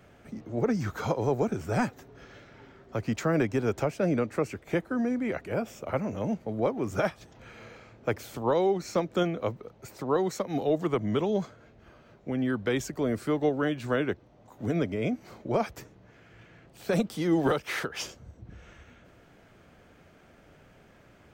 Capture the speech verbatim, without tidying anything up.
What are you call? What is that? Like you trying to get a touchdown? You don't trust your kicker, maybe? I guess. I don't know. What was that? Like throw something, uh, throw something over the middle when you're basically in field goal range, ready to win the game? What? Thank you, Rutgers.